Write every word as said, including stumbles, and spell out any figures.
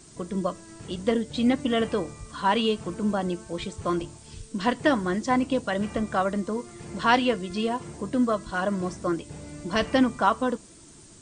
కుటుంబం. ఇద్దరు చిన్నపిల్లలతో భార్యే కుటుంబాన్ని పోషిస్తోంది. భర్త మంచానికే పరిమితం కావడంతో భార్య విజయ కుటుంబ భారం మోస్తోంది. భర్తను కాపాడు